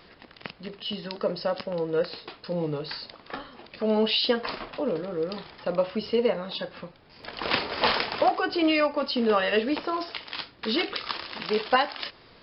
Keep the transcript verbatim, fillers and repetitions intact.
des petits os comme ça pour mon os. Pour mon os. Pour mon chien. Oh là là là là. Ça bafouille sévère hein, à chaque fois. On continue, on continue dans les réjouissances. J'ai pris des pâtes